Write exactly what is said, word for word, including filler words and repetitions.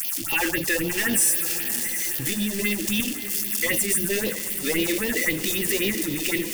are the terminals. V U N T, S is the variable and T is the int. We can